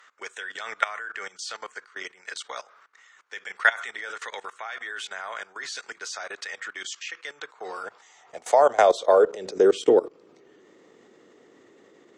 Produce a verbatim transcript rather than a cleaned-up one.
with their young daughter doing some of the creating as well. They've been crafting together for over five years now and recently decided to introduce chicken decor and farmhouse art into their store.